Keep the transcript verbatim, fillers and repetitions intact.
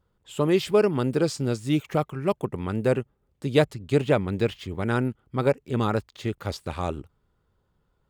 سومیشور مندرَس نزدیٖک چھُ اکھ لۄکُٹ مندر تہٕ یتھ گریجا مندر چھِ وَنان مگر عمارت چھِ خستہٕ حال۔